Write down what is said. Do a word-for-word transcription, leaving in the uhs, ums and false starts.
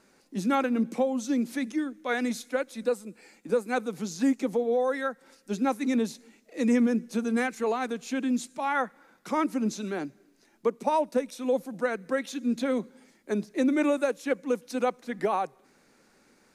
He's not an imposing figure by any stretch. He doesn't, he doesn't have the physique of a warrior. There's nothing in, his, in him into the natural eye that should inspire confidence in men. But Paul takes a loaf of bread, breaks it in two, and in the middle of that ship lifts it up to God.